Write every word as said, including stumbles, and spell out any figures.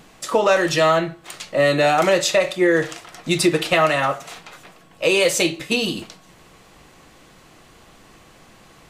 It's Cool Letter John, and uh, I'm going to check your YouTube account out ASAP.